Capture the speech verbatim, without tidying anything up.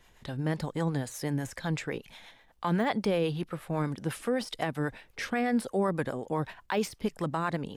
of mental illness in this country. On that day, he performed the first ever transorbital or ice pick lobotomy,